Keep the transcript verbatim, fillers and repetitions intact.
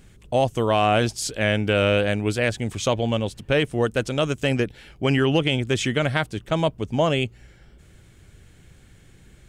authorized and uh, and was asking for supplementals to pay for it. That's another thing that when you're looking at this, you're going to have to come up with money